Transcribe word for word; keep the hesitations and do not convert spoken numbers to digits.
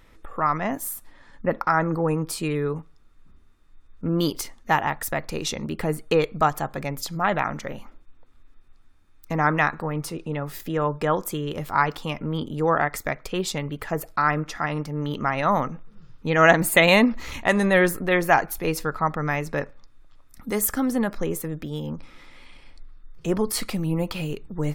promise that I'm going to meet that expectation because it butts up against my boundary. And I'm not going to, you know, feel guilty if I can't meet your expectation because I'm trying to meet my own. You know what I'm saying? And then there's there's that space for compromise. But this comes in a place of being able to communicate with